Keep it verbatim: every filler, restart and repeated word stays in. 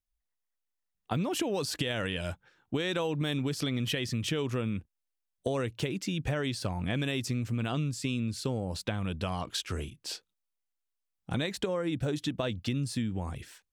I'm not sure what's scarier, weird old men whistling and chasing children, or a Katy Perry song emanating from an unseen source down a dark street. Our next story posted by Ginsu Wife.